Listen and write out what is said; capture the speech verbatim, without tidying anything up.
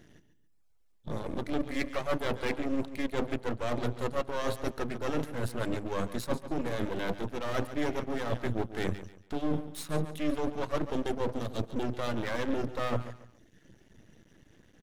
हाँ, मतलब ये कहा जाता है कि उनके जब भी दरबार लगता था तो आज तक कभी गलत फैसला नहीं हुआ, कि सबको न्याय मिला है। तो फिर आज भी अगर वो यहाँ पे होते हैं तो सब चीजों को, हर बंदे को अपना हक मिलता, न्याय मिलता।